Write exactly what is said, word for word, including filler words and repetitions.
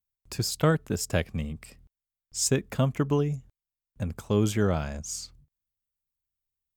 To start this technique, sit comfortably and close your eyes.